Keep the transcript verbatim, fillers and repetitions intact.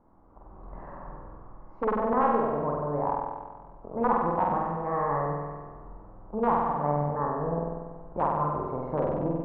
ชีวิตมันน่าเบื่อหมดเลยอะไม่อยากที่จะมาทำงานไม่อยากทำอะไรทั้งนั้นอยากนอนอยู่เฉยๆ